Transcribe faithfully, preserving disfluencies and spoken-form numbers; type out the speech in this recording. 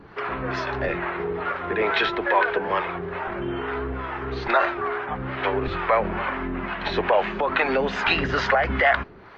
Listen, Ed, it ain't just about the money. It's not. You know what it's about? It's about fucking those skeezers like that.